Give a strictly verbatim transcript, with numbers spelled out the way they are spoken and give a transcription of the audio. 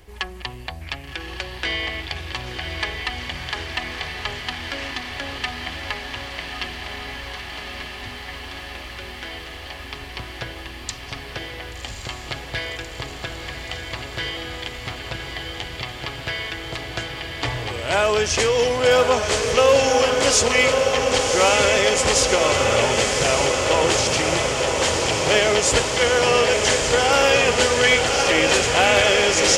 How is your river flowing this week? Dry as the sky on the town college cheek. Where is the girl that you're trying to reach? She's as high as the